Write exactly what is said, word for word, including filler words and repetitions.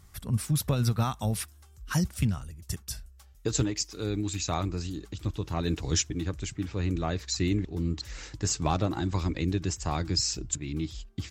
und Fußball sogar auf Halbfinale getippt. Ja, zunächst äh, muss ich sagen, dass ich echt noch total enttäuscht bin. Ich habe das Spiel vorhin live gesehen und das war dann einfach am Ende des Tages zu wenig. Ich